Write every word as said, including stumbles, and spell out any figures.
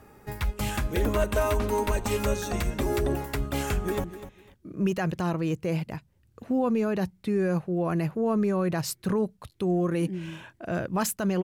Mitä me tarvii tehdä? Huomioida työhuone, huomioida struktuuri, mm. vasta me